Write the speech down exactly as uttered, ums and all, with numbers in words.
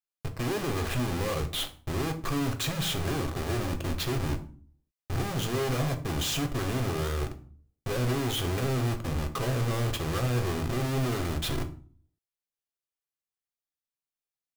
At the end of a few months, work proved too severe for him to continue. He was laid off as supernumerary, that is, a man who could be called on to ride in any emergency.